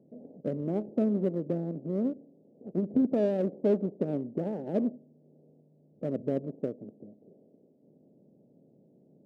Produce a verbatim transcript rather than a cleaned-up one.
and not things that are down here. We keep our eyes focused on God and above the circumstances.